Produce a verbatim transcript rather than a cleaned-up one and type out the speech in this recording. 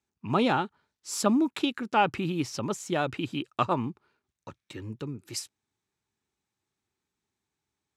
मया सम्मुखीकृताभिः समस्याभिः अहम् अत्यन्तं विस्मितः।